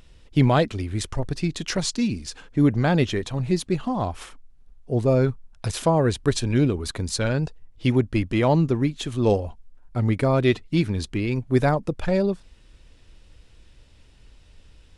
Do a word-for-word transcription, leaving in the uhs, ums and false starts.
He might leave his property to trustees who would manage it on his behalf, although, as far as Britannula was concerned, he would be beyond the reach of law, and regarded even as being without the pale of